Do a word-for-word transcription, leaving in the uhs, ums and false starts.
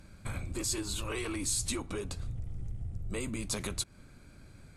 This is really stupid. Maybe take a